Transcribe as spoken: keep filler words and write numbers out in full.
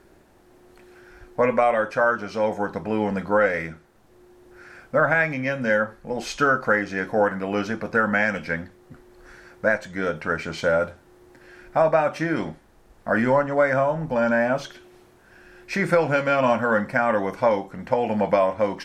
What about our charges over at the Blue and the Gray? They're hanging in there, a little stir-crazy according to Lizzie, but they're managing. That's good, Tricia said. How about you? Are you on your way home? Glenn asked. She filled him in on her encounter with Hoke and told him about Hoke's